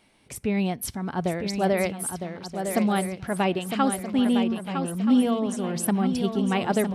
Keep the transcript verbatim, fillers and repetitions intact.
experience from others, experience whether it's others, whether someone it's providing someone house cleaning, providing house meals, or someone taking my other